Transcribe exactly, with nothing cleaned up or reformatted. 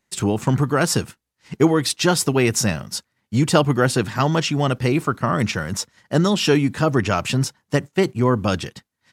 tool from Progressive. It works just the way it sounds. You tell Progressive how much you want to pay for car insurance, and they'll show you coverage options that fit your budget.